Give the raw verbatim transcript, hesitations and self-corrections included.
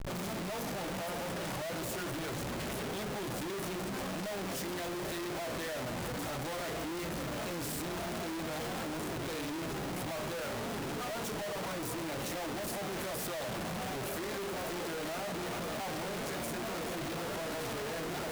não contava com roda de serviço. Inclusive, não tinha U T I materna. Agora aqui tem cinco U T I materna. Antes para a mãezinha tinha alguma complicação. O filho estava internado, a mãe tinha que ser transferida para a U T I.